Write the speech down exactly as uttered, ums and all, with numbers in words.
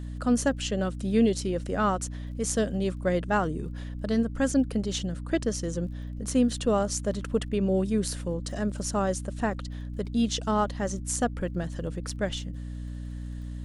conception of the unity of the arts is certainly of great value, but in the present condition of criticism, it seems to us that it would be more useful to emphasize the fact that each art has its separate method of expression.